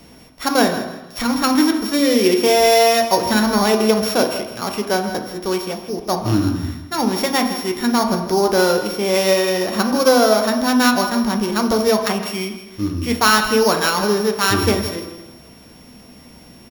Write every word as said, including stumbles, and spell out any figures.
他们常常就是不是有一些偶像他们会利用社群，然后去跟粉丝做一些互动嘛。嗯、那我们现在其实看到很多的一些韩国的韩团啊、偶像团体，他们都是用 I G、嗯、去发贴文啊，或者是发现实。